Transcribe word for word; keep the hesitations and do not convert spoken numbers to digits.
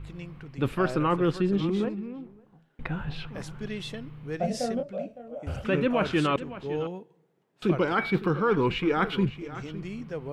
To the, the first inaugural season she played? Mm-hmm. Gosh. Aspiration, very simply, is I did watch the inaugural. But actually, for her though, she actually, she actually. Hindi, the